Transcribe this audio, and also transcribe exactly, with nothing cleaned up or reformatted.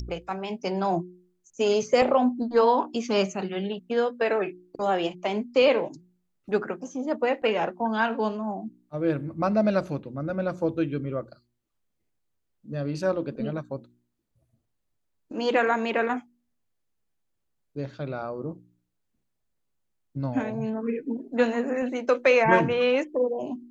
completamente, no. Sí se rompió y se salió el líquido, pero todavía está entero. Yo creo que sí se puede pegar con algo, ¿no? A ver, mándame la foto, mándame la foto y yo miro acá. Me avisa lo que tenga la foto. Mírala, mírala. Déjala, abro. No. Ay, no, yo, yo necesito pegar yo, eso.